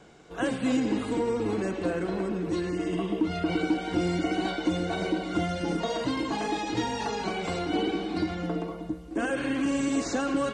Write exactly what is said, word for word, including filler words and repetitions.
از این خونه پروندی درویشم و